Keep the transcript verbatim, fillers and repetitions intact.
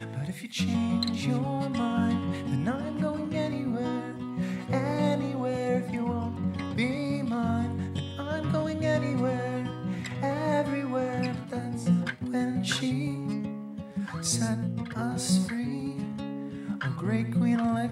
But if you change your mind, then I'm going anywhere, anywhere. If you won't be mine, then I'm going anywhere, everywhere. But that's when she set us free. Oh, great Queen Alexa.